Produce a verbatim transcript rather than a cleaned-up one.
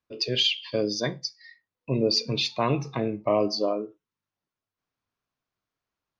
Tisch versenkt und es entstand ein Ballsaal.